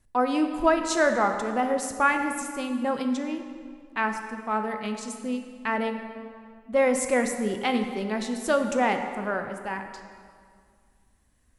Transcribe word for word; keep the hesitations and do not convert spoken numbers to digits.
"Are you quite sure, doctor, that her spine has sustained no injury?" asked the father anxiously, adding, "There is scarcely anything I should so dread for her as that."